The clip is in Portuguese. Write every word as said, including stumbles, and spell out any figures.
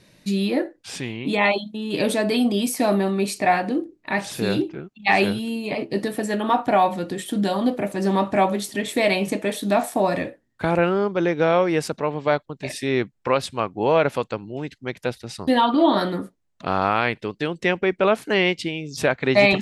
dia. Sim, E aí eu já dei início ao meu mestrado aqui. certo, E certo. aí eu tô fazendo uma prova, eu tô estudando para fazer uma prova de transferência para estudar fora. Caramba, legal. E essa prova vai acontecer próximo agora? Falta muito? Como é que tá a situação? Final do ano. Ah, então tem um tempo aí pela frente, hein? Você acredita Tem.